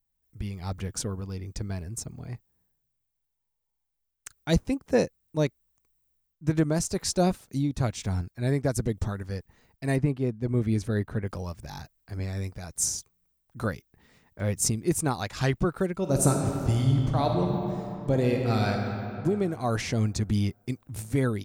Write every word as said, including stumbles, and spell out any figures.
being objects or relating to men in some way. I think that, like, the domestic stuff you touched on, and I think that's a big part of it. And I think it, the movie is very critical of that. I mean, I think that's great. Uh, it seems it's not like hypercritical. That's not the problem, but it, uh, women are shown to be in, very